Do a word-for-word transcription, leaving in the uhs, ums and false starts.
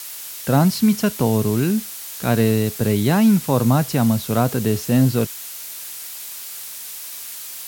Transmițătorul, care preia informația măsurată de senzor